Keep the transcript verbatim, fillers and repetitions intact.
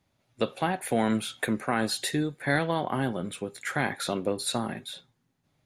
The platforms comprise two parallel islands with tracks on both sides.